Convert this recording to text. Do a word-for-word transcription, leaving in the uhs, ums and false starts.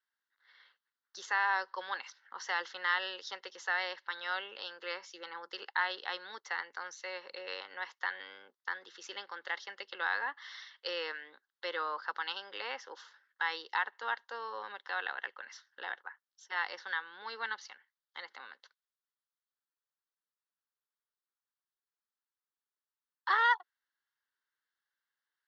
quizá comunes. O sea, al final, gente que sabe español e inglés, si bien es útil, hay, hay mucha. Entonces, eh, no es tan, tan difícil encontrar gente que lo haga. Eh, pero japonés e inglés, uff, hay harto, harto mercado laboral con eso, la verdad. O sea, es una muy buena opción en este momento. ¡Ah!